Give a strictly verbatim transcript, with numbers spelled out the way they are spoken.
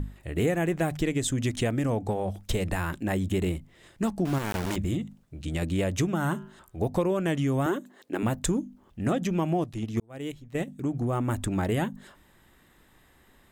rĩera rĩthakire gĩcunjĩ kĩa mĩrongo kenda na igĩrĩ. No kuma aramithi nginyagia Juma gũkorwo na riũa na matu, no Jumamothi riũa rĩehithe rungu wa matu marĩa